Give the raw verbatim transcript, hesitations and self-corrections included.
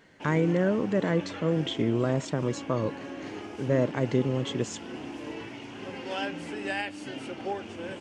I know that I told you last time we spoke that I didn't want you to. I'm glad to see Ashton supports this.